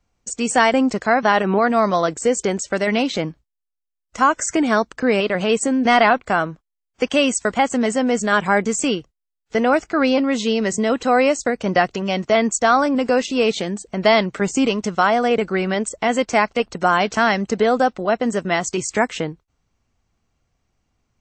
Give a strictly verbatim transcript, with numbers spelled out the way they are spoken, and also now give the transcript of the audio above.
deciding to carve out a more normal existence for their nation. Talks can help create or hasten that outcome. The case for pessimism is not hard to see. The North Korean regime is notorious for conducting and then stalling negotiations, and then proceeding to violate agreements, as a tactic to buy time to build up weapons of mass destruction.